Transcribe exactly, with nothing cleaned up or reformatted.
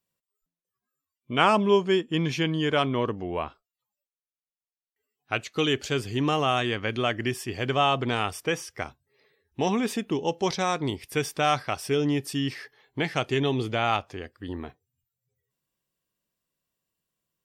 Námluvy inženýra Norbua. Ačkoliv přes Himaláje vedla kdysi hedvábná stezka, mohli si tu o pořádných cestách a silnicích nechat jenom zdát, jak víme.